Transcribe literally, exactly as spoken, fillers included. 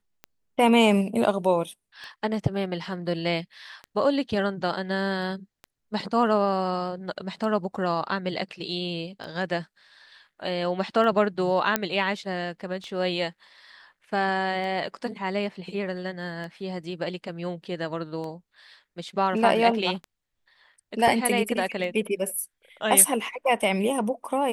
تمام، ايه الاخبار؟ انا تمام الحمد لله. بقولك يا رندا، انا محتاره محتاره بكره اعمل اكل ايه غدا. آه، ومحتاره برضو اعمل ايه عشاء كمان شويه. فاقترح عليا في الحيره اللي انا فيها دي بقالي كام يوم كده برضو، مش بعرف لا اعمل اكل يلا. ايه. لا اقترح انت عليا جيتيلي كده في اكلات. لعبتي بس. ايوه. اسهل حاجه تعمليها بكره